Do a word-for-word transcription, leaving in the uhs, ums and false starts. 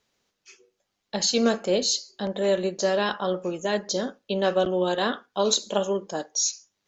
Així mateix, en realitzarà el buidatge i n'avaluarà els resultats.